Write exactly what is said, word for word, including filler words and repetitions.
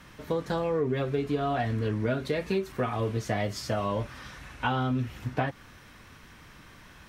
Photo, real video, and the real jackets from our website. So, um, but